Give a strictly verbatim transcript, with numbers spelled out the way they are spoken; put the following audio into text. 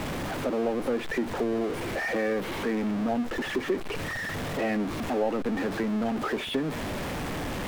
but a lot of those people have been non-Pacific, and a lot of them have been non-Christian.